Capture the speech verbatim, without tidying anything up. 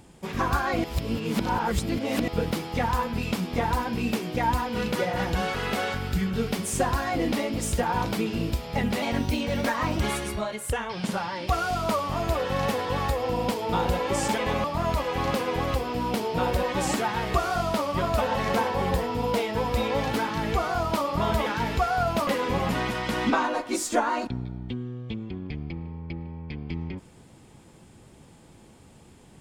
Hi, hartstikke, but you got me, you got me, you got me, yeah. You look inside and then you stop me, and then I'm feeling right. This is what it sounds like. Whoa, my luck is straight. My luck is right. Your body rocking, and I'm feeling right. One night, my lucky strike.